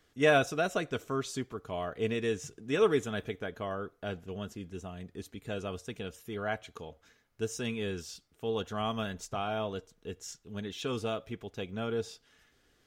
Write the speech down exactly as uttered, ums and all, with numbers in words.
Yeah, so that's like the first supercar, and it is the other reason I picked that car, uh, the ones he designed, is because I was thinking of theatrical. This thing is full of drama and style. It's it's when it shows up, people take notice.